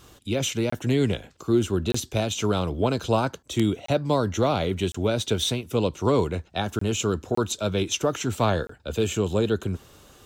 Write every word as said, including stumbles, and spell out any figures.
Yesterday afternoon, crews were dispatched around one o'clock to Hebmar Drive, just west of Saint Philip's Road, after initial reports of a structure fire. Officials later confirmed